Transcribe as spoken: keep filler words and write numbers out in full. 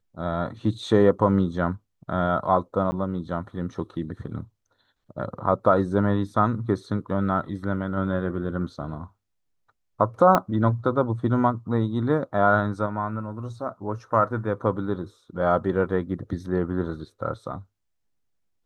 Ee, hiç şey yapamayacağım. Ee, alttan alamayacağım film, çok iyi bir film. Ee, hatta izlemediysen kesinlikle öner izlemeni önerebilirim sana. Hatta bir noktada bu film hakkında ilgili, eğer aynı zamanın olursa, Watch Party de yapabiliriz. Veya bir araya gidip izleyebiliriz istersen.